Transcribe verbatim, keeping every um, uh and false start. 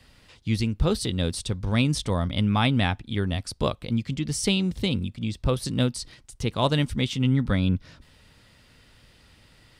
using Post-it notes to brainstorm and mind map your next book. And you can do the same thing. You can use Post-it notes to take all that information in your brain,